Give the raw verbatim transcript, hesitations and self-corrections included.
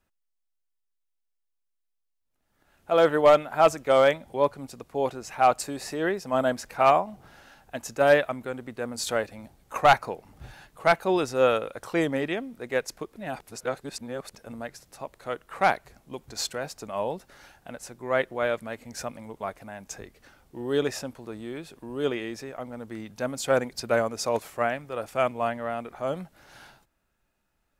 Hello everyone, how's it going? Welcome to the Porter's How-To series. My name's Carl, and today I'm going to be demonstrating Crackle. Crackle is a, a clear medium that gets put in and makes the top coat crack, look distressed and old, and it's a great way of making something look like an antique. Really simple to use, really easy. I'm going to be demonstrating it today on this old frame that I found lying around at home.